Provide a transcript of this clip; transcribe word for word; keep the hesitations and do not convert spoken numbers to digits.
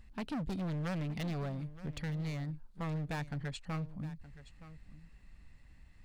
I can beat you in running anyway, returned Nan, falling back on her strong point.